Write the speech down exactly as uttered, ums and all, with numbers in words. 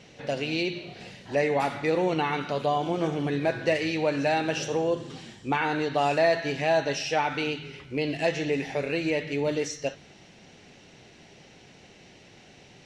التغييب لا يعبرون عن تضامنهم المبدئي واللا مشروط مع نضالات هذا الشعب من أجل الحرية والاستقلال.